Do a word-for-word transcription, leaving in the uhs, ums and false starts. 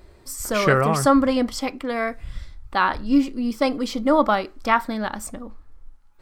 So sure if there's are. somebody in particular that you you think we should know about, definitely let us know.